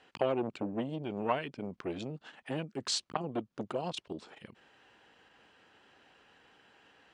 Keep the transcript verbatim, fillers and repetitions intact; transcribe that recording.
taught him to read and write in prison, and expounded the gospel to him.